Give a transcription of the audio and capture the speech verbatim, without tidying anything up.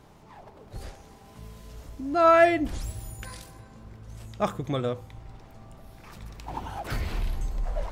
Nein! Ach, guck mal da.